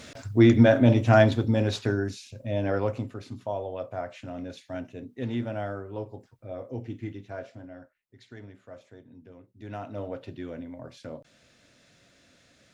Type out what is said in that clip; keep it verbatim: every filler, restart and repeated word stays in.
We've met many times with ministers and are looking for some follow-up action on this front. And, and even our local uh, O P P detachment are extremely frustrated and don't do not know what to do anymore. So